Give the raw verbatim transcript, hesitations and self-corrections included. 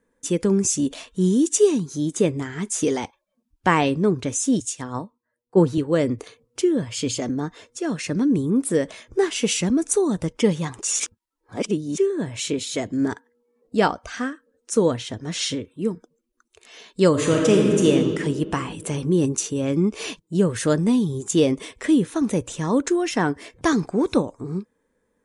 些东西一件一件拿起来，摆弄着细瞧，故意问这是什么，叫什么名字，那是什么做的这样奇，这是什么，要它做什么使用。又说这一件可以摆在面前，又说那一件可以放在条桌上当古董。